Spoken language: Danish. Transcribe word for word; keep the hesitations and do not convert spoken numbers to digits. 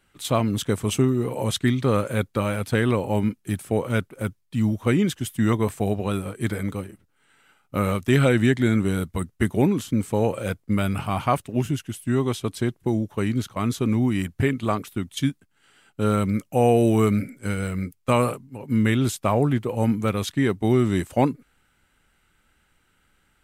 sammen skal forsøge at skildre, at der er tale om, et for, at, at de ukrainske styrker forbereder et angreb. Det har i virkeligheden været begrundelsen for, at man har haft russiske styrker så tæt på Ukraines grænser nu i et pænt langt stykke tid. Og der meldes dagligt om, hvad der sker både ved front